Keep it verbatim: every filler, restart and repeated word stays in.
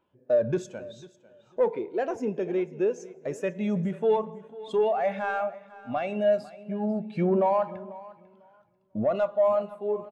uh, distance. Okay, let us integrate this. I said to you before, so I have minus q q naught one upon four